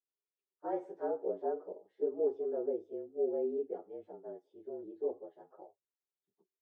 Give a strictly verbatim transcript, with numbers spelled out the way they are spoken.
埃斯坦火山口是木星的卫星木卫一表面上的其中一座火山口。